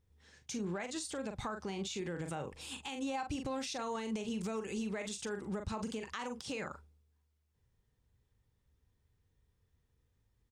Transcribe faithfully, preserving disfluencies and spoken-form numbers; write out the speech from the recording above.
to register the Parkland shooter to vote. And yeah, people are showing that he voted, he registered Republican. I don't care.